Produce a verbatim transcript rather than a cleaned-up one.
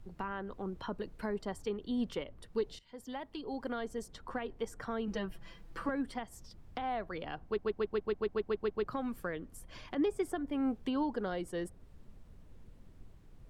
ban on public protest in Egypt, which has led the organisers to create this kind of protest area with, with, with, with, with, with, with, with, with conference. And this is something the organisers